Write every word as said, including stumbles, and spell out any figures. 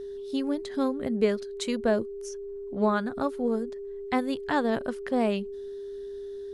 He went home and built two boats, one of wood and the other of clay.